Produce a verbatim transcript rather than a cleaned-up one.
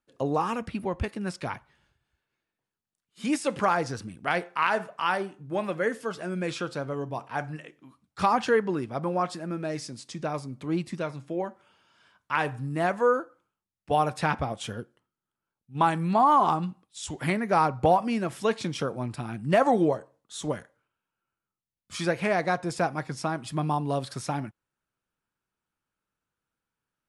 A lot of people are picking this guy. He surprises me, right? I've I one of the very first M M A shirts I've ever bought. I've contrary to belief, I've been watching M M A since two thousand three, two thousand four. I've never bought a Tap Out shirt. My mom, hand to God, bought me an Affliction shirt one time. Never wore it, swear. She's like, hey, I got this at my consignment. My mom loves consignment.